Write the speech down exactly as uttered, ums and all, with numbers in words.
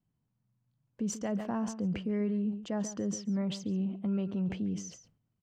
Be steadfast in purity, justice, mercy, and making peace.